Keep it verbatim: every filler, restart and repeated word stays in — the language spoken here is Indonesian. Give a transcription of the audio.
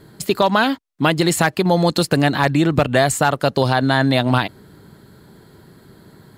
Istiqomah, Majelis Hakim memutus dengan adil berdasar ketuhanan yang Maha